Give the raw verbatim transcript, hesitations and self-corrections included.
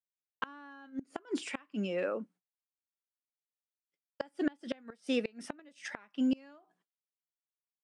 Um, someone's tracking you. That's the message I'm receiving. Someone is tracking you.